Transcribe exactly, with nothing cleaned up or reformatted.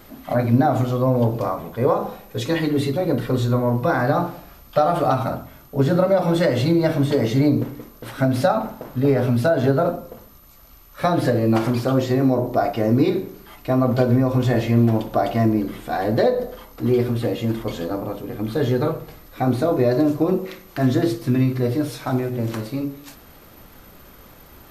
راه قلنا في الجذور المربعة في القوى فاش كنحيدو سيتان كندخل الجذر المربع على الطرف الآخر، وجذر مية وخمسة وعشرين مية وخمسة وعشرين في خمسة اللي هي خمسة جذر خمسة لأن خمسة وعشرين مربع كامل كنرد هاد مية وخمسة وعشرين مربع كامل في عدد اللي هي خمسة وعشرين تخرج على برا تولي خمسة جذر خمسة، وبهذا نكون أنجزت تمرين ثلاثين صفحة مية وثلاثين.